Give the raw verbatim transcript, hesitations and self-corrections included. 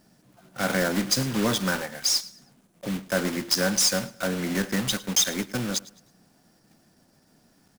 Es realitzen dues mànegues, comptabilitzant-se el millor temps aconseguit en les